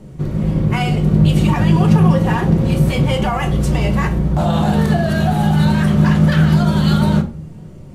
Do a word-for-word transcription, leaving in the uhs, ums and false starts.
And if you have any more trouble with her, you send her directly to me, okay? Uh.